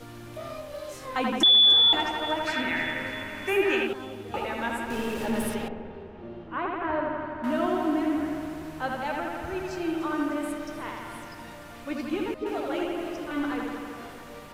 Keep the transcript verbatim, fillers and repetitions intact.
I did that collection thinking there must be a mistake. I have no memory of ever preaching on this text, which given the length of time I